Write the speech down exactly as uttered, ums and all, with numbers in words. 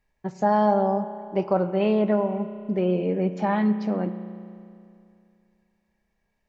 Asado, de cordero, de, de chancho.